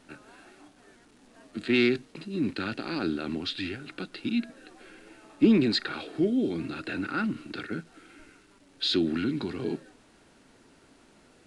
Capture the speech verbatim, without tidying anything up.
Vet ni inte att alla måste hjälpa till? Ingen ska håna den andra. Solen går upp.